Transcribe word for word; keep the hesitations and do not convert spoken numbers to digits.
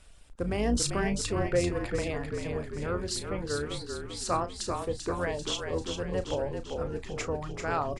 The man sprang to obey the command, and with nervous fingers sought to fit the wrench over the nipple of the controlling valve.